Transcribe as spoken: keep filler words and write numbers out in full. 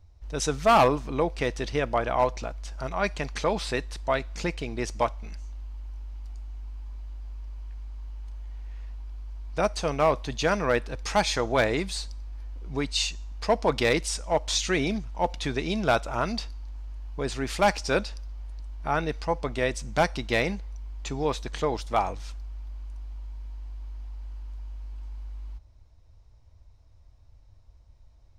There's a valve located here by the outlet, and I can close it by clicking this button. That turned out to generate a pressure waves which propagates upstream up to the inlet end, where it's reflected, and it propagates back again towards the closed valve.